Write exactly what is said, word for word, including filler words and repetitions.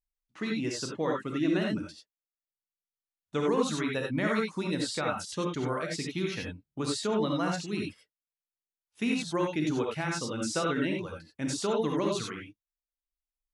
previous support for the amendment. The rosary that Mary Queen of Scots took to her execution was stolen last week. Thieves broke into a castle in southern England and stole the rosary,